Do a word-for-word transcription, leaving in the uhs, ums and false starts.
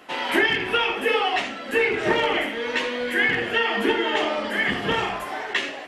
Hands up, y'all! Detroit! Hands up, come on! Hands up!